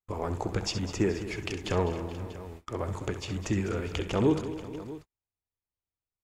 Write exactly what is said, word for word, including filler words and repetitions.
pour avoir une compatibilité avec quelqu'un, euh, avoir une compatibilité avec quelqu'un d'autre.